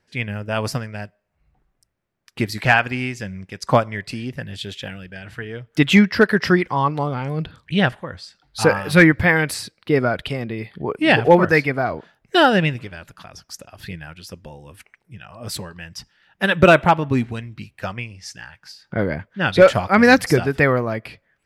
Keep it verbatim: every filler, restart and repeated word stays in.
you know, that was something that gives you cavities and gets caught in your teeth, and it's just generally bad for you. Did you trick or treat on Long Island? Yeah, of course. So, um, so your parents gave out candy. What, yeah, what course. would they give out? No, they mean they give out the classic stuff. You know, just a bowl of you know assortment. And but I probably wouldn't be gummy snacks. Okay. No, so, chocolate. I mean, that's good stuff. That they were like,